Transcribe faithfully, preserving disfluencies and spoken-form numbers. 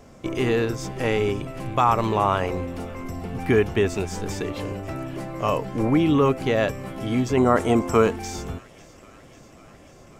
Is a bottom line good business decision. Uh, we look at using our inputs